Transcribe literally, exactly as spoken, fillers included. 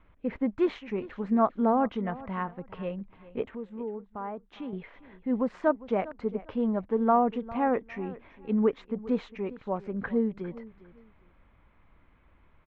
If the district was not large enough to have a king, it was ruled by a chief, who was subject to the king of the larger territory in which the district was included.